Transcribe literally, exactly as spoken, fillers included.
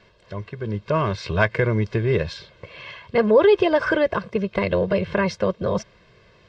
Dankie Benita, is lekker om hier te wees. Nou môre het julle 'n groot aktiwiteit daar by die Vrystaat Nasie.